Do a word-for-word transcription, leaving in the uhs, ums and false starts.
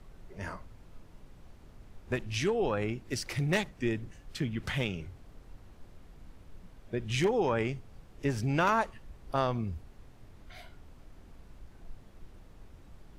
Now, that joy is connected to your pain. That joy is not um,